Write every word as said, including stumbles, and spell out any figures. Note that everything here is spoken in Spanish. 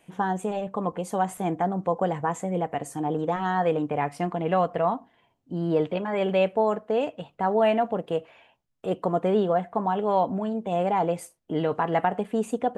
infancia es como que eso va sentando un poco las bases de la personalidad, de la interacción con el otro. Y el tema del deporte está bueno porque, eh, como te digo, es como algo muy integral, es lo, par- la parte física,